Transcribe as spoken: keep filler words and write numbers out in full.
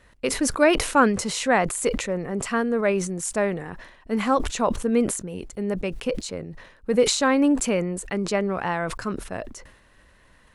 It was great fun to shred citron and tan the raisins stoner and help chop the mincemeat in the big kitchen, with its shining tins and general air of comfort.